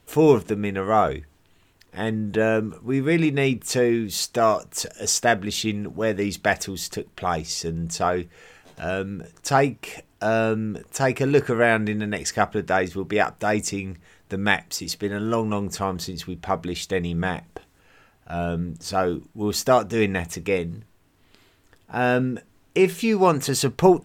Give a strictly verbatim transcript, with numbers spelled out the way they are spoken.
four of them in a row. And um, we really need to start establishing where these battles took place. And so um, take um, take a look around in the next couple of days. We'll be updating the maps. It's been a long, long time since we published any map. Um, so we'll start doing that again. Um, if you want to support